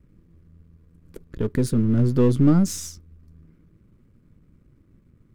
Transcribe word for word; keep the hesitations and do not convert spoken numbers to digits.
Creo que son unas dos más.